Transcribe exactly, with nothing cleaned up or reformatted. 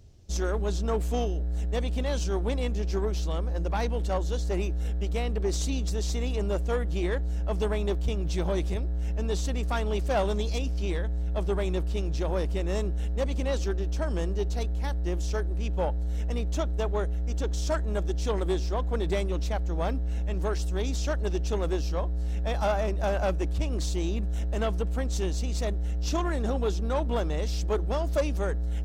Nebuchadnezzar was no fool. Nebuchadnezzar went into Jerusalem, and the Bible tells us that he began to besiege the city in the third year of the reign of King Jehoiakim, and the city finally fell in the eighth year of the reign of King Jehoiakim. And then Nebuchadnezzar determined to take captive certain people, and he took that were he took certain of the children of Israel, according to Daniel chapter one and verse three, certain of the children of Israel, uh, and, uh, of the king's seed and of the princes. He said, children in whom was no blemish, but well favored.